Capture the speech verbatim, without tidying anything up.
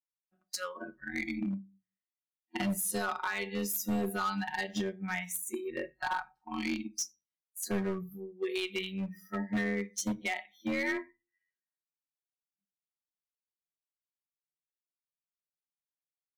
delivering. And so I just was on the edge of my seat at that point, sort of waiting for her to get here.